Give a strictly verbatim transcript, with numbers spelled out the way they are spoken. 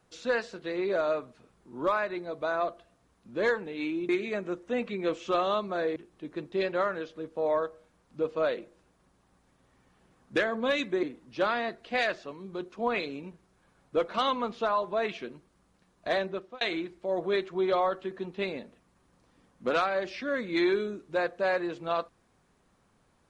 necessity of writing about their need and the thinking of some made to contend earnestly for the faith. There may be a giant chasm between the common salvation and the faith for which we are to contend. But I assure you that that is not